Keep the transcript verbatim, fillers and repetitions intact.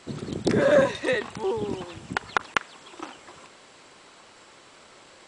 Good boy.